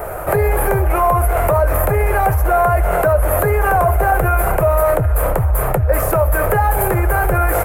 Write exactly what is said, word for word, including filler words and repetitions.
Wir sind groß, Palästina schreit, das ist Liebe auf der Rückbank. Ich hoffe, wir werden